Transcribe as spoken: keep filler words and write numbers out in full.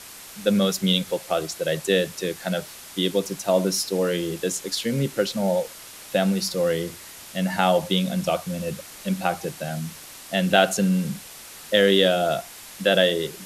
the most meaningful projects that I did, to kind of be able to tell this story, this extremely personal family story, and how being undocumented impacted them. And that's an area that I